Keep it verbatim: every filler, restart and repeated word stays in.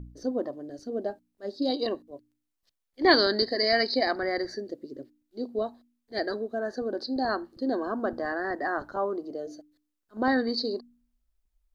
saboda murna saboda baki ya ƙi kuwa. Ina zaune ni kaɗai, ya rake amarya duk sun tafi gidan. Ni kuwa ina ɗan kuka saboda tunda tuna Muhammad da rana da aka kawo ni gidansa. Amma yau ni ce